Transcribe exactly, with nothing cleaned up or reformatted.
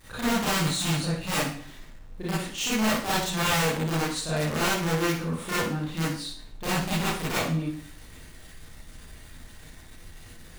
can't find as soon as I can, but if it should not by tomorrow or the next day, or over a week or a fortnight hence, don't think I've forgotten you.